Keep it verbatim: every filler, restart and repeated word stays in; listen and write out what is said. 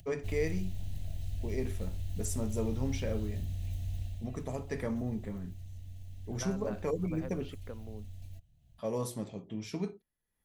شويه كاري وقرفه، بس ما تزودهمش قوي يعني. وممكن تحط كمون كمان. وشوف لا بقى لا، التوابل ما اللي انت بحبش بت... الكمون. خلاص ما تحطوش. شوف